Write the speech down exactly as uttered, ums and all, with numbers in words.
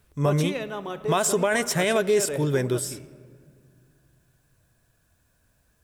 Mummy, मां सुभाणे छहें वॻे स्कूल वेंदुसि।